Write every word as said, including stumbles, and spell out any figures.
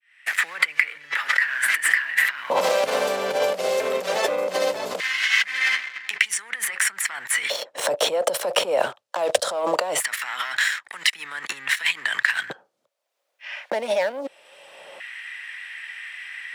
Der VordenkerInnen-Podcast des K f V. Episode sechsundzwanzig. Verkehrter Verkehr, Albtraum Geisterfahrer und wie man ihn verhindern kann. Meine Herren,